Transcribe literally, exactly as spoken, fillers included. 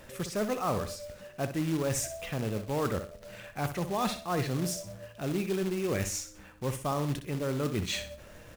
for several hours at the U S Canada border, after what items, illegal in the U S, were found in their luggage.